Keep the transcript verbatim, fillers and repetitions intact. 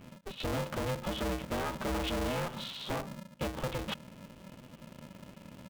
Sinon, connaître son histoire comme ingénieur, son et produit.